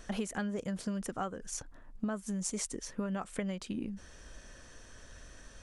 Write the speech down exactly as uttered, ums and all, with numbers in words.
He's under the influence of others, mothers and sisters who are not friendly to you.